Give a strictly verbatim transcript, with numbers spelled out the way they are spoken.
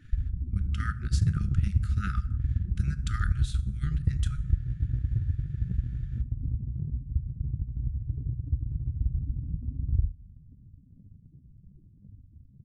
with darkness and opaque cloud. Then the darkness formed into a